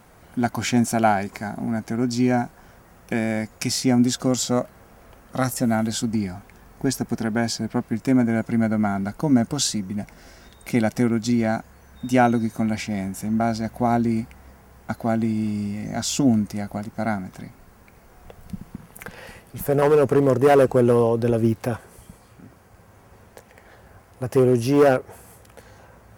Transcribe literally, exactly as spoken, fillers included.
la coscienza laica, una teologia eh, che sia un discorso razionale su Dio. Questo potrebbe essere proprio il tema della prima domanda: com'è possibile che la teologia dialoghi con la scienza? In base a quali, a quali assunti, a quali parametri? Il fenomeno primordiale è quello della vita. La teologia